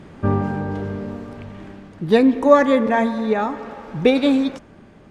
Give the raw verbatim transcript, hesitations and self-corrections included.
Gencore Nahia, Benehit